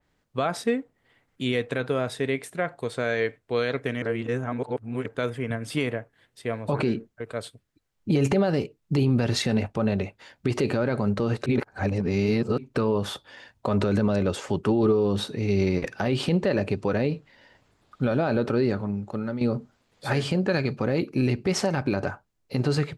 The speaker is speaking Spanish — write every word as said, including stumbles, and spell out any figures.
base y eh, trato de hacer extras, cosa de poder tener habilidades ambos con libertad financiera, si vamos Ok, al, al caso. y el tema de, de inversiones, ponele. Viste que ahora con todo esto de datos, con todo el tema de los futuros, eh, hay gente a la que por ahí, lo hablaba el otro día con, con un amigo, hay Sí, gente a la que por ahí le pesa la plata. Entonces, ¿qué